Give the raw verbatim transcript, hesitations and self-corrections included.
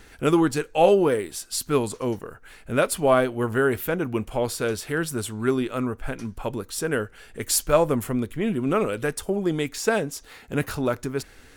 In other words, it always spills over. And that's why we're very offended when Paul says, here's this really unrepentant public sinner, expel them from the community. Well, no, no, that totally makes sense in a collectivist